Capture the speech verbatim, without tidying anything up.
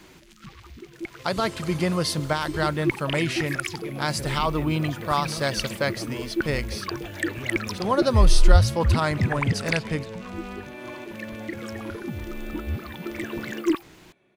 I'd like to begin with some background information as to how the weaning process affects these pigs. So one of the most stressful time points in a pig's